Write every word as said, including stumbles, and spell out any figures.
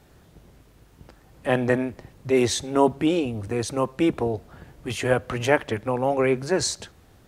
And then there is no being, there is no people which you have projected, no longer exist.